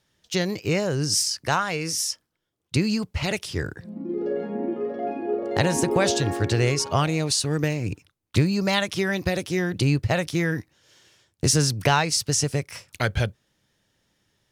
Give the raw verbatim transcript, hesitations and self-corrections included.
Question is, guys, do you pedicure? That is the question for today's audio sorbet. Do you manicure and pedicure? Do you pedicure? This is guy specific. I ped.